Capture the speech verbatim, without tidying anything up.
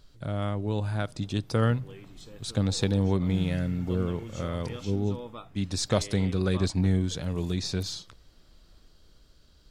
Uh, we'll have D J Turn, who's going to sit in with me, and we're, uh, we will be discussing the latest news and releases.